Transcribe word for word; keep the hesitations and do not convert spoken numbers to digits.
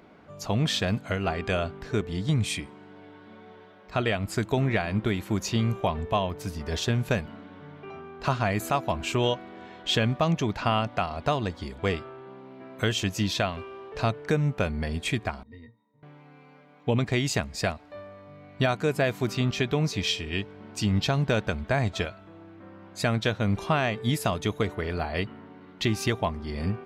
从神而来的特别应许。他两次公然对父亲谎报自己的身份，他还撒谎说神帮助他打到了野味，而实际上他根本没去打猎。我们可以想象，雅各在父亲吃东西时紧张地等待着，想着很快以扫就会回来，这些谎言